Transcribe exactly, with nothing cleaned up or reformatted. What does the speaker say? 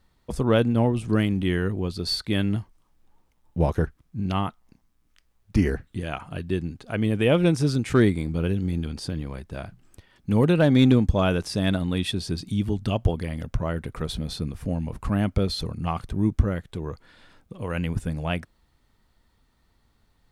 The red-nosed reindeer was a skin walker, not deer. Yeah, I didn't. I mean, the evidence is intriguing, but I didn't mean to insinuate that. Nor did I mean to imply that Santa unleashes his evil doppelganger prior to Christmas in the form of Krampus or Nacht Ruprecht or or anything like that.